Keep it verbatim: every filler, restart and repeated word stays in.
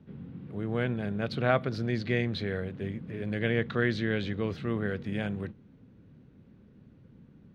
We win, and that's what happens in these games here. They, and they're going to get crazier as you go through here at the end. We're